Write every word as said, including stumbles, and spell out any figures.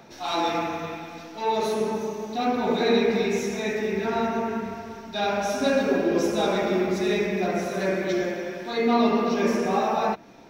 Ali ovo su tako veliki i sveti dani da sve drugo staviti u centar sreće, pa i malo duže spavanje.